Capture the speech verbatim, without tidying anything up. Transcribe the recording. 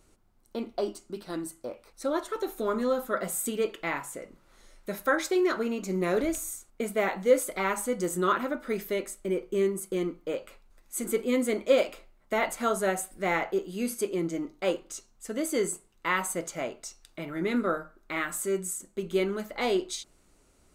and eight becomes ick. So let's write the formula for acetic acid. The first thing that we need to notice is that this acid does not have a prefix and it ends in ick. Since it ends in ick, that tells us that it used to end in ate. So this is acetate. And remember, acids begin with H